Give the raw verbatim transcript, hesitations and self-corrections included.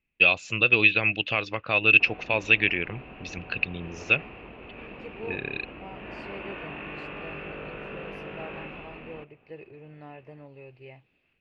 Ve aslında ve o yüzden bu tarz vakaları çok fazla görüyorum bizim kliniğimizde. Peki bu Ee, ama şey dedin işte hani influencerlardan falan gördükleri ürünlerden oluyor diye.